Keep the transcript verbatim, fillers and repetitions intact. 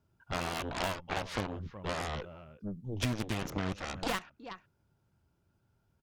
Um, also, uh, do the dance marathon. Yeah, yeah.